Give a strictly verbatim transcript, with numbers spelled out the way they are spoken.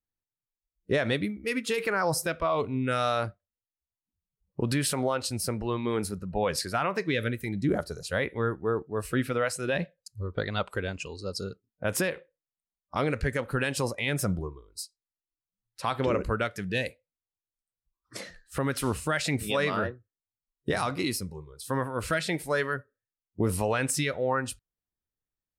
yeah, maybe maybe Jake and I will step out and uh, we'll do some lunch and some Blue Moons with the boys, because I don't think we have anything to do after this, right? We're we're we're free for the rest of the day. We're picking up credentials. That's it. That's it. I'm going to pick up credentials and some Blue Moons. Talk about a productive day. From its refreshing flavor. Yeah, I'll get you some Blue Moons. From a refreshing flavor with Valencia orange,